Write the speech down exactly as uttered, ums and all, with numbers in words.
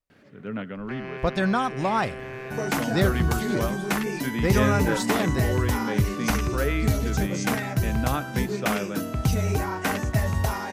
So they're not going to read with it. But they're not lying. They're confused. They don't understand that. Glory may sing praise to thee and not be silent.